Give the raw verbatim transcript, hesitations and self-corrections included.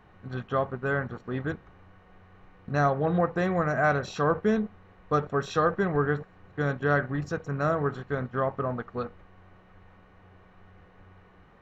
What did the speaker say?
and just drop it there and just leave it. Now one more thing, we're going to add a sharpen, but for sharpen we're just going to drag reset to none. We're just going to drop it on the clip.